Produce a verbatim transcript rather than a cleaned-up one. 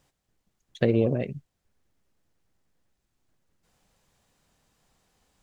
सही है भाई।